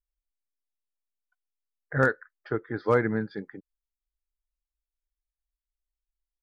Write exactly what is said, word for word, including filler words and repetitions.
Eric took his vitamins and continued.